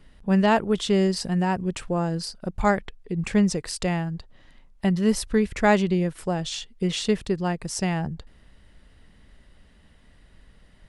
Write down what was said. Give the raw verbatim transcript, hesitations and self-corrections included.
when that which is and that which was, apart, intrinsic stand, and this brief tragedy of flesh is shifted like a sand.